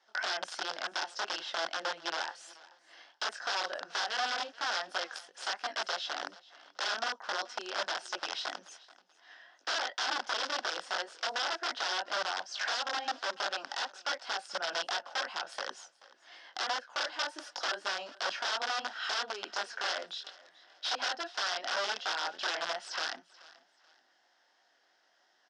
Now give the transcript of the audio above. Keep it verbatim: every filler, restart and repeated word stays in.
crime scene investigation in the U S It's called Veterinary Forensics Second Edition, Animal Cruelty Investigations. But on a daily basis, a lot of her job involves traveling and giving expert testimony at courthouses. And with courthouses closing and traveling highly discouraged, she had to find a new job during this time.